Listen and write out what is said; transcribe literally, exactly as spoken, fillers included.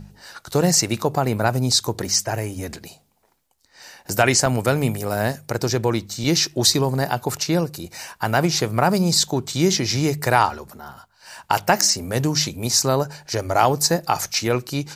ktoré si vykopali mravenisko pri Starej Jedli. Zdali sa mu veľmi milé, pretože boli tiež usilovné ako včielky a navyše v mravenisku tiež žije kráľovná. A tak si Medúšik myslel, že mravce a včielky